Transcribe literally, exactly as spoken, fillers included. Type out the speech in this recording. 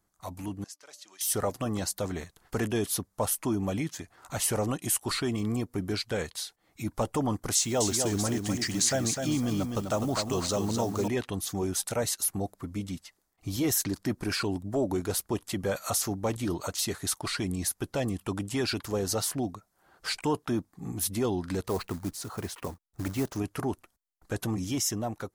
А блудная страсть его все равно не оставляет. Предается посту и молитве, а все равно искушение не побеждается. И потом он просиял и своей молитвой и чудесами, чудесами именно, именно потому, потому, что за много лет он свою страсть смог победить. Если ты пришел к Богу, и Господь тебя освободил от всех искушений и испытаний, то где же твоя заслуга? Что ты сделал для того, чтобы быть со Христом? Где твой труд? Поэтому если нам, как